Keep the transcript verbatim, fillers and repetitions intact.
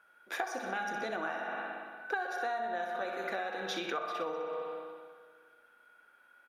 Professor might have been aware, but then an earthquake occurred and she dropped it all.